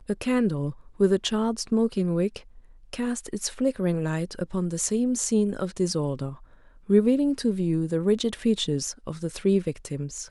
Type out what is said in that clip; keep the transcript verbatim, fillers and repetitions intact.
A candle, with a charred smoking wick, cast its flickering light upon the same scene of disorder, revealing to view the rigid features of the three victims.